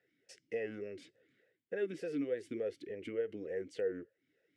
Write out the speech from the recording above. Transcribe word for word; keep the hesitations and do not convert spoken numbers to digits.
And I know this isn't always the most enjoyable answer,